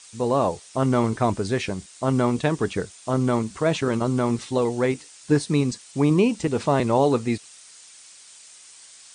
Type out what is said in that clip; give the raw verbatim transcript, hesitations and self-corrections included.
Below, unknown composition, unknown temperature, unknown pressure and unknown flow rate. This means we need to define all of these